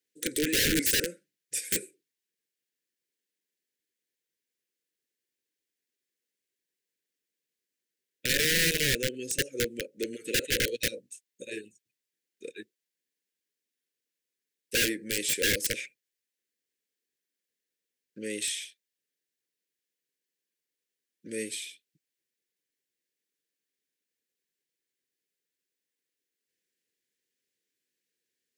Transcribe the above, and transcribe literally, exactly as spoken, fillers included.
ممكن تقول لي اول سنه؟ اه لما صح لما لما ثلاثه ورا بعض. ايوه. طيب. طيب ماشي اه صح. ماشي. ماشي.